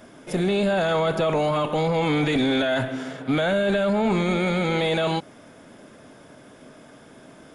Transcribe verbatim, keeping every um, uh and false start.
مثلها وترهقهم ذلة ما لهم من الله